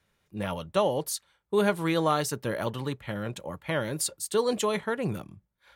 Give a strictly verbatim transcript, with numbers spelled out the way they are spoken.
Now adults who have realized that their elderly parent or parents still enjoy hurting them.